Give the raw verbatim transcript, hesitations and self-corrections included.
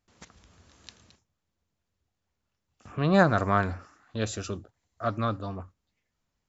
У меня нормально. Я сижу одна дома.